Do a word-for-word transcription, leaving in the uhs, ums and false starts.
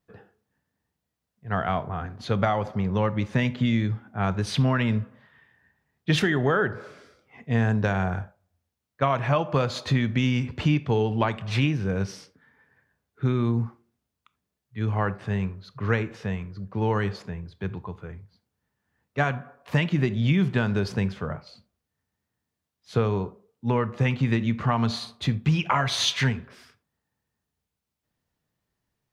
in our outline. So bow with me. Lord, we thank you uh, this morning just for your word. And uh, God, help us to be people like Jesus who do hard things, great things, glorious things, biblical things. God, thank you that you've done those things for us. So, Lord, thank you that you promise to be our strength.